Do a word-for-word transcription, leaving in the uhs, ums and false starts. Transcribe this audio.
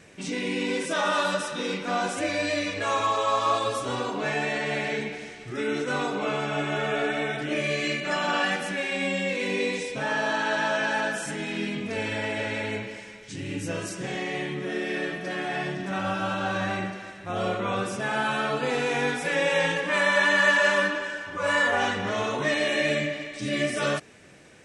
Jesus, because he knows the way, through the word he guides me each passing day. Jesus came, lived, and died, arose now, lives in heaven, where I'm going, Jesus.